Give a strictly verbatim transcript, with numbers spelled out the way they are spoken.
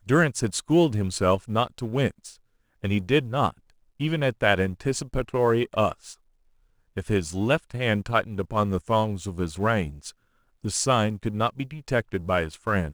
Durrance had schooled himself not to wince, and he did not, even at that anticipatory us. If his left hand tightened upon the thongs of his reins, the sign could not be detected by his friend.